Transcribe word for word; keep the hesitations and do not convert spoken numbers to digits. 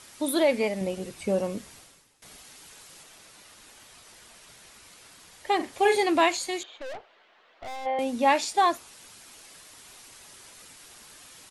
Huzur evlerinde yürütüyorum. Kanka projenin başlığı şu. Ee, yaşlı